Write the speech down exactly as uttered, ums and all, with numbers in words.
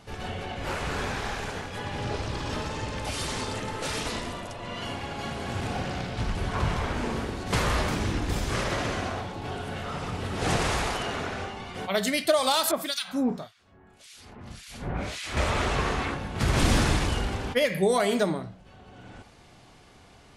Para de me trollar, seu filho da puta. Pegou ainda, mano.